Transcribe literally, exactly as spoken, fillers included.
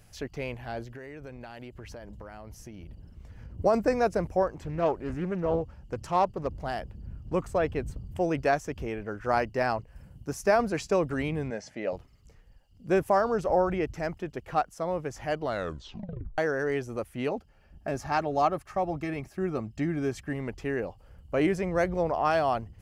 Certain has greater than ninety percent brown seed. One thing that's important to note is even though the top of the plant looks like it's fully desiccated or dried down, the stems are still green in this field. The farmer's already attempted to cut some of his headlands, higher areas of the field, and has had a lot of trouble getting through them due to this green material. By using Reglone Ion,